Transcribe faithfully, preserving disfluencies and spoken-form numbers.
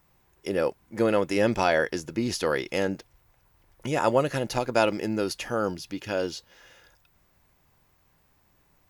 you know, going on with the Empire is the B story. And yeah, I want to kind of talk about them in those terms because